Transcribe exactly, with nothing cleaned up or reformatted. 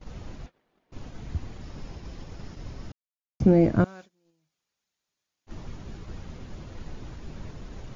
армии